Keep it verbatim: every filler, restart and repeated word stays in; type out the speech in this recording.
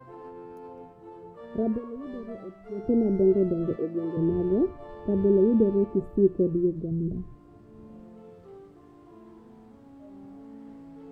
Rabolo yudore e puothe madongo dongo e gwenge magwa. Rabolo yudore Kisii kod Uganda.